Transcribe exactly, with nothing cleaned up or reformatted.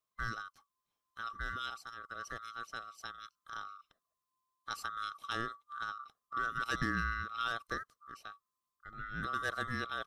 Sama kayu, belum lagi artik bisa, belum lagi artik.